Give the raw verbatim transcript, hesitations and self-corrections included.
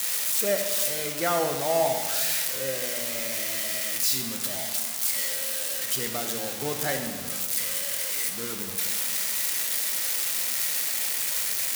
で、えー、ギャオの、えー、チームと、えー、競馬場ゴータイミング、えー、土曜日の